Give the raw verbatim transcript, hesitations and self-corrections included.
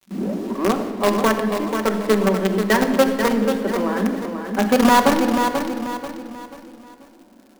El quaranta-sis per cent dels habitants dels països catalans afirmaven